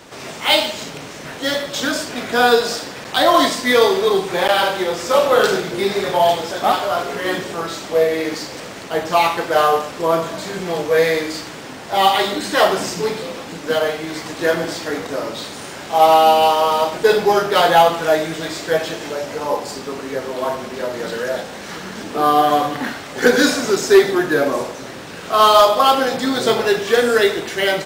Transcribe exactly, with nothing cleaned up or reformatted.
I, just because I always feel a little bad, you know, somewhere in the beginning of all this, I talk about transverse waves, I talk about longitudinal waves. Uh, I used to have a slinky that I used to demonstrate those. Uh, but then word got out that I usually stretch it and let go, so nobody ever wanted to be on the other end. Um, this is a safer demo. Uh, what I'm going to do is I'm going to generate a trans